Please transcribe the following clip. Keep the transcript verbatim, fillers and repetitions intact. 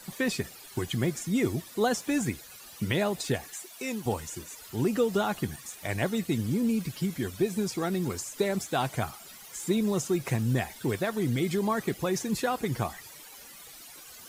efficient, which makes you less busy. Mail checks, invoices, legal documents, and everything you need to keep your business running with Stamps dot com. Seamlessly connect with every major marketplace and shopping cart.